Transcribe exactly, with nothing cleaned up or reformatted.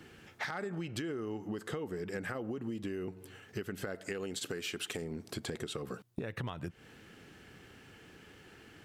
How did we do with COVID, and how would we do if, in fact, alien spaceships came to take us over? Yeah, come on.